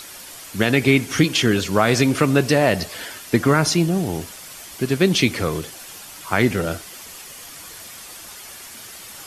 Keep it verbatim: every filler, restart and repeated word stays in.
Renegade preachers rising from the dead, the grassy knoll, the Da Vinci Code, Hydra.